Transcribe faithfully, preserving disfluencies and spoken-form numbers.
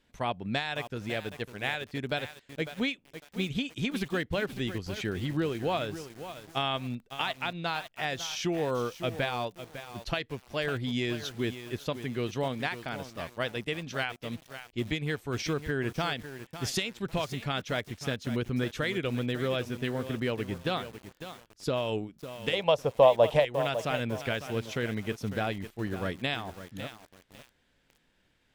problematic? Does he have a different attitude about it? Like we, I mean, he he was a great player for the Eagles this year. He really was. Um, I, I'm not as sure about the type of player he is with if something goes wrong, that kind of stuff, right? Like they didn't draft him. He had been here for a short period of time. The Saints were talking contract extension with him. They traded him when they realized that they weren't going to be able to get done. So they must have thought like, hey, we're not signing this guy, so let's trade him and get some value for you right now.